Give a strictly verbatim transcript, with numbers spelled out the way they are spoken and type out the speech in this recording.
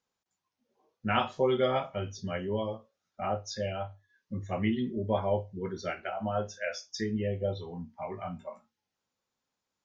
Nachfolger als Major, Ratsherr und Familienoberhaupt wurde sein damals erst zehnjähriger Sohn Paul Anton.